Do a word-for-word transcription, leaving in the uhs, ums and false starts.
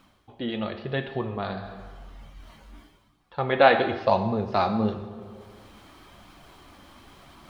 ดีหน่อยที่ได้ทุนมาถ้าไม่ได้ก็อีกสองหมื่นสามหมื่น